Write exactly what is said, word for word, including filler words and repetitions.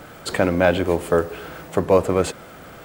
It's kind of magical for, for both of us.